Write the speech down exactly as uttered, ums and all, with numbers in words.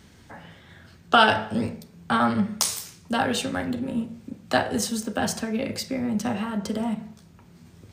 But um, that just reminded me that this was the best Target experience I've had today.